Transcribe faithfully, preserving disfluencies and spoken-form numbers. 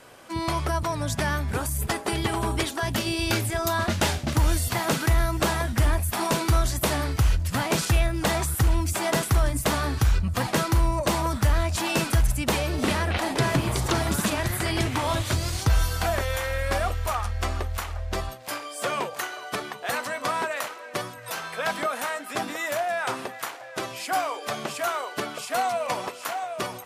У кого нужда, просто ты любишь благие дела. Пусть добром богатство умножится, твоя щедрость, ум, все достоинства. Потому удача идет к тебе, ярко горит в твоем сердце любовь. So, everybody, clap your hands in the air. Show, show, show.